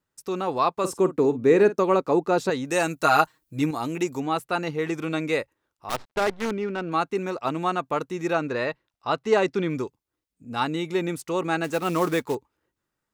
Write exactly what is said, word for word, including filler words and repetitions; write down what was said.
ವಸ್ತುನ ವಾಪಸ್ ಕೊಟ್ಟು ಬೇರೆದ್ ತಗೊಳಕ್ ಅವ್ಕಾಶ ಇದೆ ಅಂತ ನಿಮ್ ಅಂಗ್ಡಿ ಗುಮಾಸ್ತನೇ ಹೇಳಿದ್ರು ನಂಗೆ. ಅಷ್ಟಾಗ್ಯೂ ನೀವ್ ನನ್ ಮಾತಿನ್ಮೇಲ್ ಅನುಮಾನ ಪಡ್ತಿದೀರ ಅಂದ್ರೆ ಅತಿ ಆಯ್ತು ನಿಮ್ದು. ನಾನೀಗ್ಲೇ ನಿಮ್ ಸ್ಟೋರ್ ಮ್ಯಾನೇಜರ್ನ ನೋಡ್ಬೇಕು.